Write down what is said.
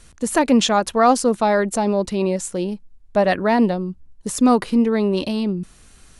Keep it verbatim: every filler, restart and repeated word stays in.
The second shots were also fired simultaneously, but at random, the smoke hindering the aim.